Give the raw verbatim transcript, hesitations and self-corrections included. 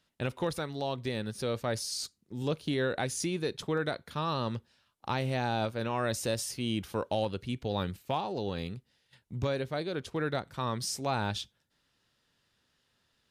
And of course, I'm logged in. And so if I look here, I see that twitter dot com, I have an R S S feed for all the people I'm following. But if I go to twitter dot com slash